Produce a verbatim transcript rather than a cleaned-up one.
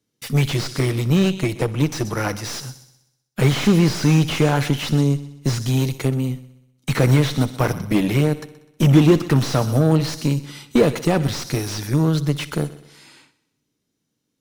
рифмическая линейка и таблицы Брадиса. А еще весы чашечные с гирьками. И, конечно, партбилет, и билет комсомольский, и октябрьская звездочка.